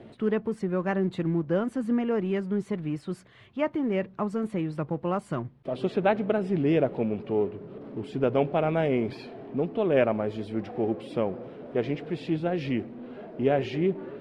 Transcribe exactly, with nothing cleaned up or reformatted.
é possível garantir mudanças e melhorias nos serviços e atender aos anseios da população. A sociedade brasileira como um todo, o cidadão paranaense, não tolera mais desvio de corrupção e a gente precisa agir. E agir